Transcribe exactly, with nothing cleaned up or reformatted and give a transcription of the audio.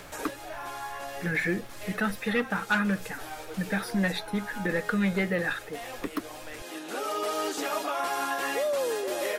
Le jeu est inspiré par Harlequin, le personnage type de la commedia dell'arte.